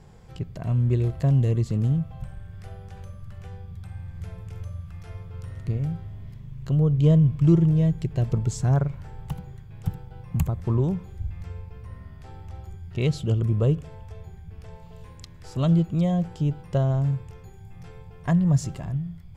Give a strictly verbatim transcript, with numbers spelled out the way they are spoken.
kita ambilkan dari sini. Oke, kemudian blurnya kita perbesar empat puluh. Oke, sudah lebih baik. Selanjutnya kita animasikan.